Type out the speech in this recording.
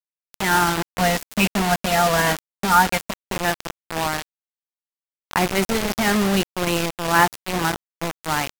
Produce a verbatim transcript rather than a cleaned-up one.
um, was taken with A L S in August of two thousand four. I visited him weekly the last few months of his life.